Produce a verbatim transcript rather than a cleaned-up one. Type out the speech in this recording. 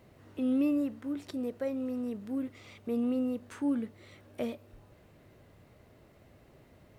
Une mini-boule qui n'est pas une mini-boule, mais une mini-poule. Et